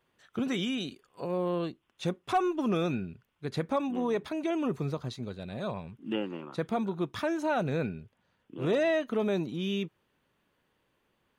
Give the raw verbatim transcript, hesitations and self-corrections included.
그런데 이 어, 재판부는 그러니까 재판부의 네. 판결문을 분석하신 거잖아요. 네네. 맞습니다. 재판부 그 판사는 네. 왜 그러면 이